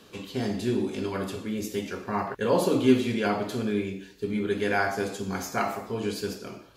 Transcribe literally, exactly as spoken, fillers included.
and can do in order to reinstate your property. It also gives you the opportunity to be able to get access to my stop foreclosure system,